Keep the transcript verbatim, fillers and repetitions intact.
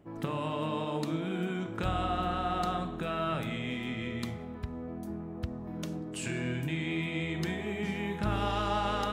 더욱 가까이 주님을 가